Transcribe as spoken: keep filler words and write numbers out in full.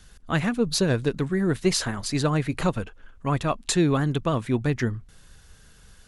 I have observed that the rear of this house is ivy covered, right up to and above your bedroom.